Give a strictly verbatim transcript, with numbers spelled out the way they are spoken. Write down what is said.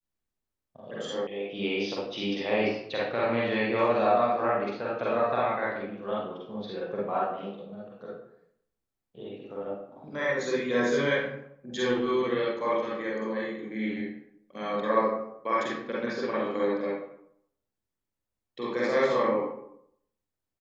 अच्छा। जो है कि यही सब चीज़ है, इस चक्कर में जो है कि और ज़्यादा थोड़ा डिस्टर्ब चल रहा था, मैं कहा कि भी थोड़ा दोस्तों से घर पे बात नहीं करूँगा तब तक, ये है कि थोड़ा नहीं, नहीं सही किया, ऐसे में ज़रूर कॉल कर लिया करो भाई क्योंकि अ, थोड़ा बातचीत करने से मन हल्का हो जाता है। तो कैसा है सौरभ अब?